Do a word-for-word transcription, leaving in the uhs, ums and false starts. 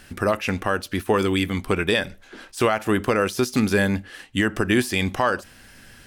production parts before we even put it in. So after we put our systems in, you're producing parts.